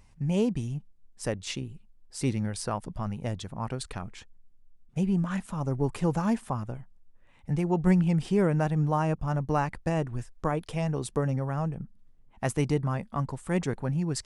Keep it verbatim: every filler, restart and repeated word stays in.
"Maybe," said she, seating herself upon the edge of Otto's couch, "maybe my father will kill thy father, and they will bring him here and let him lie upon a black bed with bright candles burning around him, as they did my Uncle Frederick when he was